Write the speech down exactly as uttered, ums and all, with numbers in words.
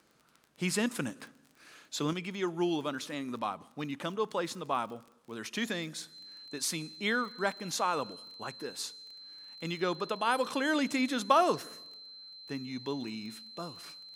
He's infinite. So let me give you a rule of understanding the Bible. When you come to a place in the Bible where there's two things that seem irreconcilable, like this, and you go, but the Bible clearly teaches both, then you believe both.